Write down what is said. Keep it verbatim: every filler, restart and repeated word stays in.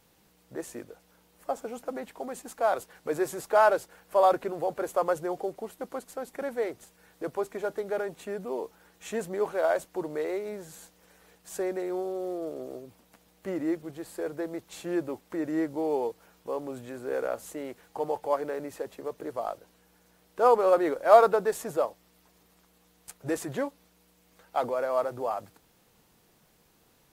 Decida. Faça justamente como esses caras. Mas esses caras falaram que não vão prestar mais nenhum concurso depois que são escreventes. Depois que já tem garantido X mil reais por mês, sem nenhum perigo de ser demitido, perigo, vamos dizer assim, como ocorre na iniciativa privada. Então, meu amigo, é hora da decisão. Decidiu? Agora é hora do hábito.